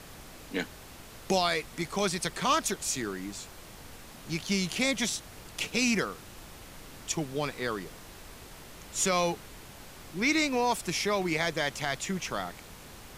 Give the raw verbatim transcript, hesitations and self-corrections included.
Yeah. But because it's a concert series, you, you can't just cater to one area. So, leading off the show, we had that tattoo track.